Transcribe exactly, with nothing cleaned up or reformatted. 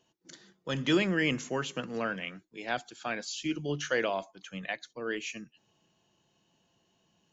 When doing reinforcement learning, we have to find a suitable trade-off between exploration and